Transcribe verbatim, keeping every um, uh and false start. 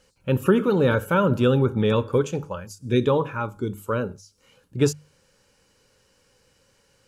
And frequently I've found dealing with male coaching clients, they don't have good friends because